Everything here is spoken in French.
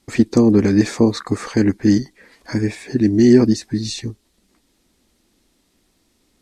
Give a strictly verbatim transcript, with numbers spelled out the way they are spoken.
profitant de la défense qu'offrait le pays, avait fait les meilleures dispositions.